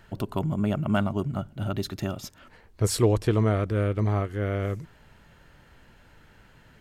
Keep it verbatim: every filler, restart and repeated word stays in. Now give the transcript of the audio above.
återkomma med jämna mellanrum när det här diskuteras. Den slår till och med de här